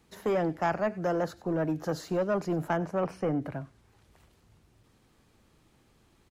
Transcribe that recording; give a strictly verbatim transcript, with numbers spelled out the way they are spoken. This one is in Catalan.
Es feien càrrec de l'escolarització dels infants del centre.